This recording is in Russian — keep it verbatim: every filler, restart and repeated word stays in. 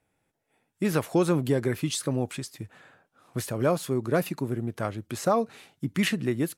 и завхозом в географическом обществе. Выставлял свою графику в Эрмитаже, писал и пишет для детских